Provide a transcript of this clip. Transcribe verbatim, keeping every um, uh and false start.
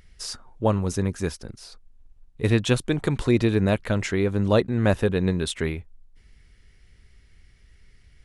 one was in existence. It had just been completed in that country of enlightened method and industry.